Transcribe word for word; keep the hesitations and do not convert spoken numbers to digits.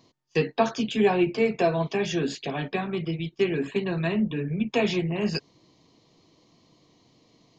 Cette particularité est avantageuse car elle permet d'éviter le phénomène de mutagénèse.